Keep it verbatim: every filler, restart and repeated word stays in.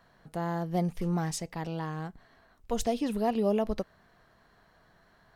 τα δεν θυμάσαι καλά, πως τα έχεις βγάλει όλα από το